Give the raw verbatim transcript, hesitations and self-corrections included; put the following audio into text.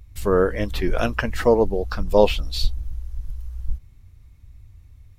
her into uncontrollable convulsions.